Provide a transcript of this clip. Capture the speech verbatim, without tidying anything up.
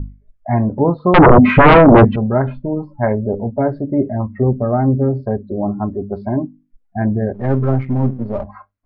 And also make sure that your brush tools has the opacity and flow parameters set to one hundred percent and the airbrush mode is off.